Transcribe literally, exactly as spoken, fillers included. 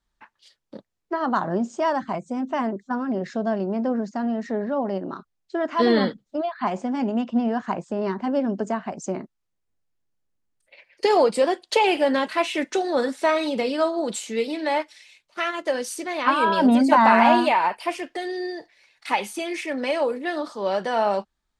那瓦伦西亚的海鲜饭，刚刚你说的里面都是相当于是肉类的嘛？就是它为什么？嗯。因为海鲜饭里面肯定有海鲜呀，它为什么不加海鲜？对，我觉得这个呢，它是中文翻译的一个误区，因为它的西班牙语啊，明名字叫白了， a 它是跟海鲜是没有任何的